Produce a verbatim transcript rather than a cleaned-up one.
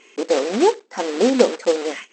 chỉ tưởng nhất thành lý luận thường ngày.